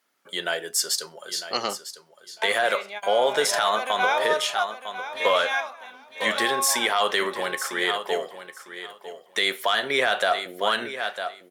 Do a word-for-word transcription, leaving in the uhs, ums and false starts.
United system was. United uh-huh. system was. They had all this talent on the pitch, but you didn't see how they were going to create a goal. They finally had that one